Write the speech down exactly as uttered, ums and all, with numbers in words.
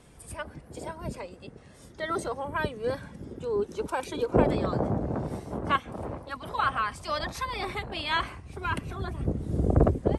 几千几千块钱一斤。这种小黄花鱼就几块十几块的样子，看也不错哈，小的吃的也很美呀，是吧？收了它。